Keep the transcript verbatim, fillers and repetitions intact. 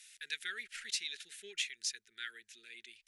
"And a very pretty little fortune," said the married lady.